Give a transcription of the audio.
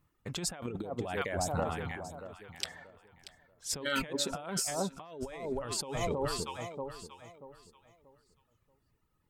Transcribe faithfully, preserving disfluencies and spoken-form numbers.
and just having a good black ass time. So catch us. Oh wait, our socials.